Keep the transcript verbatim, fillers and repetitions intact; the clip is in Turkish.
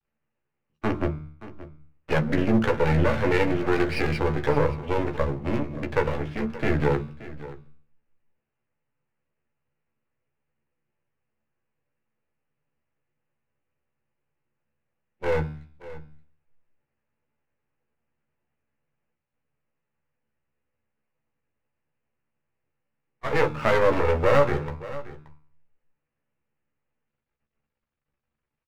Ya bildiğim kadarıyla hani henüz böyle bir şey yaşamadık ama zombi tavrının bir tedavisi yok diye biliyorum. Evet, evet. Ha, yok hayvanlara zarar yok.